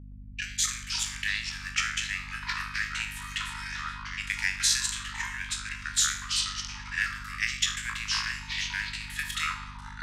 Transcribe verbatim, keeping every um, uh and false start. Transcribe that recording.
Some puzzled days in the Church of England in eighteen forty-four, he became assistant curator at St. Paul's, and at the age of twenty-nine in nineteen fifteen,